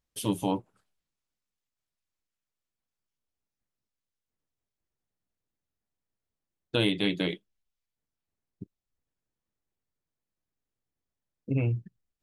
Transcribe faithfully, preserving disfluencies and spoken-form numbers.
舒服。对对对，嗯。